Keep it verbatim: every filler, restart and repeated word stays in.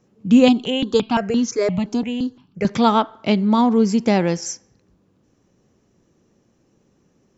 D N A Database Laboratory The Club and Mount Rosie Terrace